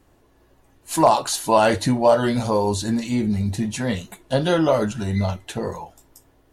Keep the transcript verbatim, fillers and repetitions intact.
Flocks fly to watering holes in the evening to drink, and are largely nocturnal.